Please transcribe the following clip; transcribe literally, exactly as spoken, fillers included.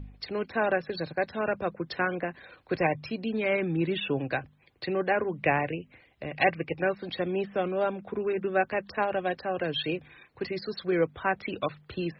Tinotaura sezvatakataura pakutanga kuti hatidi nyaya yemhirizhonga. Tinoda rugare. Uh, Advocate Nelson Chamisa, anova mukuru wedu, vakataura vataurazve kuti isusu we're a party of peace.